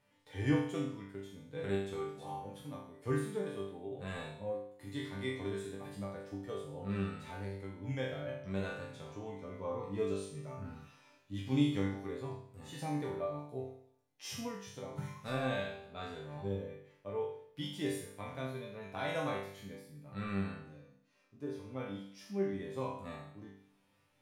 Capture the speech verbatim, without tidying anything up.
대역전극을 펼치는데 그렇죠, 그렇죠. 와, 엄청나고 결승전에서도 네. 어, 굉장히 간격이 벌어졌을 때 마지막까지 좁혀서 음. 잘 결국 은메달, 은메달 됐죠. 좋은 결과로 이어졌습니다. 음. 이분이 결국 그래서 네. 시상대 올라갔고 춤을 추더라고요. 네, 맞아요. 네, 바로 비티에스 방탄소년단의 다이너마이트 춤이었습니다. 음. 네. 근데 정말 이 춤을 위해서 네. 우리